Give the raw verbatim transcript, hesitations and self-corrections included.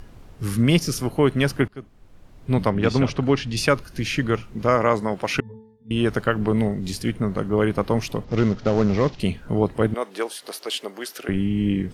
В месяц выходит несколько, ну там, Десятка. я думаю, что больше десятка тысяч игр, да, разного пошиба. И это как бы, ну, действительно так говорит о том, что рынок довольно жесткий. Вот, поэтому надо делать все достаточно быстро и